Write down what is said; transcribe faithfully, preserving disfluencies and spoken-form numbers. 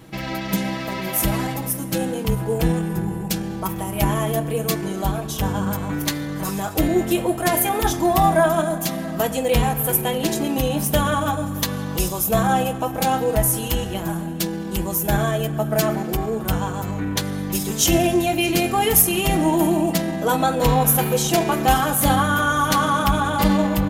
Потенциалом ступенями в гору, повторяя природный ландшафт. Храм науки украсил наш город, в один ряд со столичными встав. Его знает по праву Россия, его знает по праву Урал. Ведь учение великую силу Ломоносов еще показал.